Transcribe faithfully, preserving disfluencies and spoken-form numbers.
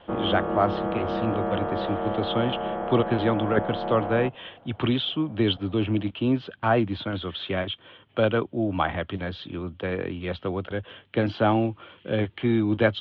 já clássica em single, quarenta e cinco votações, por ocasião do Record Store Day, e por isso, desde dois mil e quinze, há edições oficiais para o My Happiness e, o de, e esta outra canção uh, que o That's